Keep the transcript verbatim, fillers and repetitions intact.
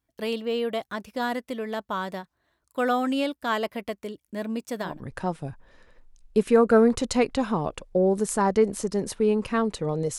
റെയിൽവേയുടെ അധികാരത്തിലുള്ള പാത കൊളോണിയൽ കാലഘട്ടത്തിൽ നിർമ്മിച്ചതാണ്. Recover. If you're going to take to heart all the sad incidents we encounter on this